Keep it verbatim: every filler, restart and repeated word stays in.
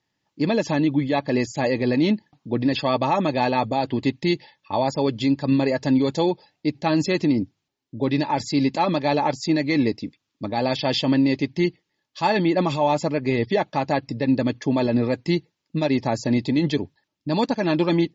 Imala isaanii guyyaa kaleessaa eegalaniin godina Shawaa Bahaa magaalaa Baatuutitti hawaasa wajjin kan mari'atan yoo ta'u itti aanseetiniin godina Arsii Lixaa magaalaa Arsii Nageelleetiif magaalaa Shaashamanneetitti haala miidhama hawaasarra gahee fi akkaataa itti dandamachuu malan irratti marii taasisaniitiin jiru. Namoota kanaan dura